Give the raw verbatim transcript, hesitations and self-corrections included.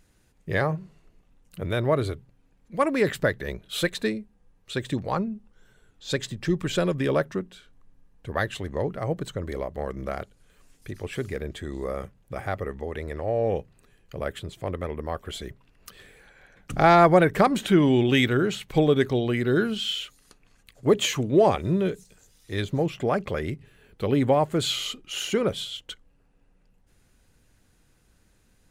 Yeah? And then what is it? What are we expecting? sixty? sixty-one? sixty-two percent of the electorate to actually vote? I hope it's going to be a lot more than that. People should get into uh, the habit of voting in all elections, fundamental democracy. Uh, when it comes to leaders, political leaders, which one is most likely to leave office soonest?